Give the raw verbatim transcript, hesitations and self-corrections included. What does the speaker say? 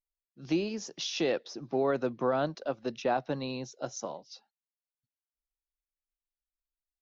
These ships bore the brunt of the Japanese assault.